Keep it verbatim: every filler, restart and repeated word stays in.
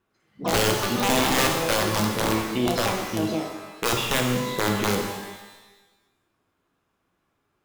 Ocean Soldier.